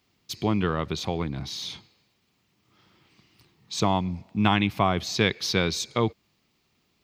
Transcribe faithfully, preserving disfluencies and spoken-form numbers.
splendor of his holiness. Psalm ninety-five six says, "O